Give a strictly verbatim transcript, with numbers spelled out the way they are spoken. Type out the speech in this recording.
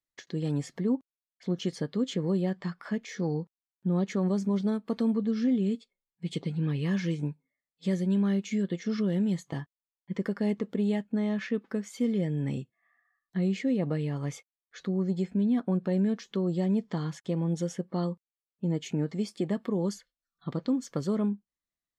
что я не сплю, случится то, чего я так хочу, но о чем, возможно, потом буду жалеть, ведь это не моя жизнь. Я занимаю чье-то чужое место. Это какая-то приятная ошибка Вселенной. А еще я боялась, что, увидев меня, он поймет, что я не та, с кем он засыпал, и начнет вести допрос, а потом с позором